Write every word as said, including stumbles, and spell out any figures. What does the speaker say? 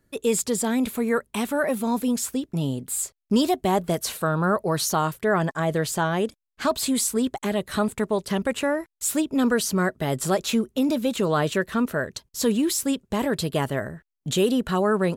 is designed for your ever-evolving sleep needs. Need a bed that's firmer or softer on either side? Helps you sleep at a comfortable temperature? Sleep Number Smart Beds let you individualize your comfort, so you sleep better together. J D Power ranked